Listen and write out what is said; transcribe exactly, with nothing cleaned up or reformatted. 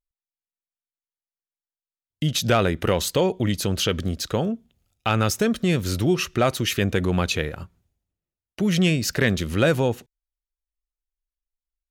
Idź dalej prosto ulicą Trzebnicką, a następnie wzdłuż placu Świętego Macieja. Później skręć w lewo w